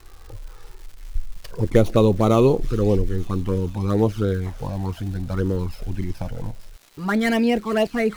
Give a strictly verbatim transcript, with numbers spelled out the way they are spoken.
o que ha estado parado, pero bueno, que en cuanto podamos, eh, podamos intentaremos utilizarlo, ¿no? Mañana miércoles hay